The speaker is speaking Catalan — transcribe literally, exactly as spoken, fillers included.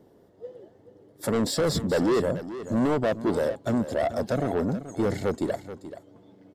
Francesc Bellera no va poder entrar a Tarragona i es retirà.